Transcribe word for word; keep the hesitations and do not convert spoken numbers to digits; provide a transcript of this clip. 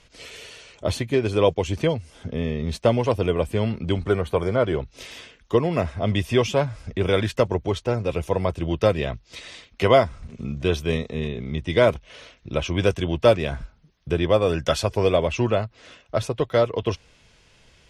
Así que desde la oposición eh, instamos la celebración de un pleno extraordinario con una ambiciosa y realista propuesta de reforma tributaria que va desde eh, mitigar la subida tributaria derivada del tasazo de la basura hasta tocar otros